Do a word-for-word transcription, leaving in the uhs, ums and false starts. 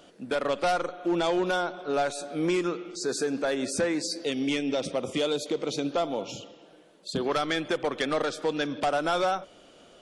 derrotar una a una las mil sesenta y seis enmiendas parciales que presentamos, seguramente porque no responden para nada